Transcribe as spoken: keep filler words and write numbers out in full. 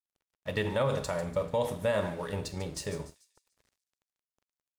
I didn't know at the time, but both of them were into me too.